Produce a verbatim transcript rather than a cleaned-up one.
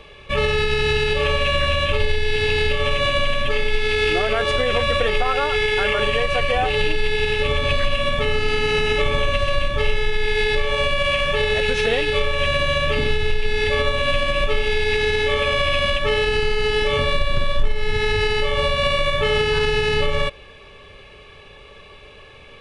neunundneunzig Höhepunkte für den Fahrer. Einmal im Linksverkehr. Jetzt stehen.